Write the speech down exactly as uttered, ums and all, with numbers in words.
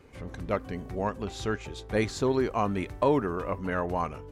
from conducting warrantless searches based solely on the odor of marijuana.